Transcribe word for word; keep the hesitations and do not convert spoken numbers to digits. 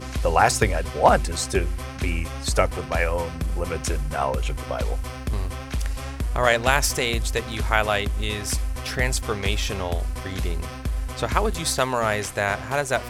the last thing I'd want is to be stuck with my own limited knowledge of the Bible. Hmm. All right, last stage that you highlight is transformational reading. So how would you summarize that? How does that